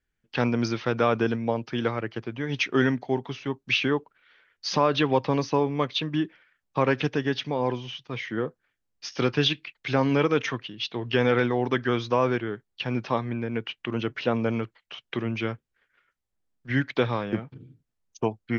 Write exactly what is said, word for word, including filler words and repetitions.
kendimizi feda edelim mantığıyla hareket ediyor. Hiç ölüm korkusu yok, bir şey yok. Sadece vatanı savunmak için bir harekete geçme arzusu taşıyor. Stratejik planları da çok iyi. İşte o generali orada gözdağı veriyor. Kendi tahminlerini tutturunca, planlarını tutturunca. Büyük deha ya. Çok